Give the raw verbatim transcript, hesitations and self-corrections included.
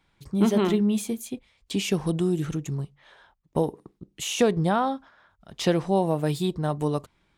угу. за три місяці, ті, що годують грудьми. Бо щодня чергова вагітна або